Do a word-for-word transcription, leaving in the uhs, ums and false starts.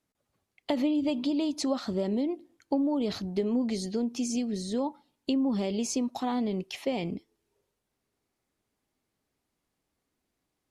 Abrid-agi la yettwaxdamen, umur ixeddem ugezdu n Tizi Uzzu, imuhal-is imeqqranen kfan.